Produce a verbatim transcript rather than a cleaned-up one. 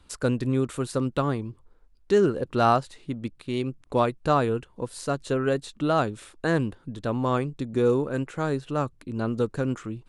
This continued for some time, till at last he became quite tired of such a wretched life and determined to go and try his luck in another country.